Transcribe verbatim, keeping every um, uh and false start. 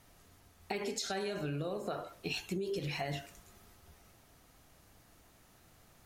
Akka ttxayab luḍ, iḥettem-ik lḥal.